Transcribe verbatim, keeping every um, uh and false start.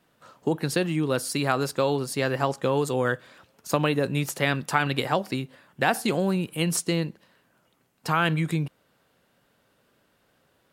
we'll consider you. Let's see how this goes. Let's see how the health goes. Or somebody that needs time, time to get healthy. That's the only instant time you can